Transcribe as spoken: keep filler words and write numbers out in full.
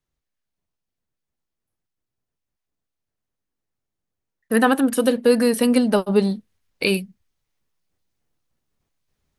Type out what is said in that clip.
طب انت عامة بتفضل البرجر سنجل دبل؟ ايه؟